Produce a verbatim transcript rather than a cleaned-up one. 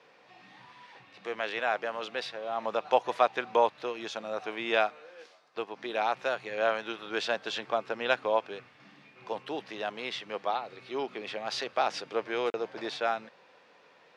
Ti puoi immaginare, abbiamo smesso, avevamo da poco fatto il botto, io sono andato via dopo Pirata che aveva venduto duecentocinquantamila copie, con tutti gli amici, mio padre, chiunque mi diceva ma sei pazzo, proprio ora dopo dieci anni.